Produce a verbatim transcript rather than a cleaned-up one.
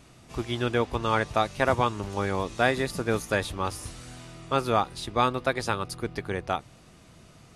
釘野で行われたキャラバンの模様をダイジェストでお伝えします。まずは芝&たけさんが作ってくれた